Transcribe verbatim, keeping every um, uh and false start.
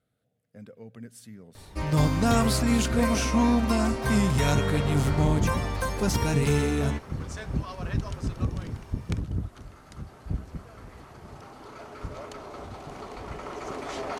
and to open its seals. Но нам слишком шумно и ярко не вмочь, поскорее.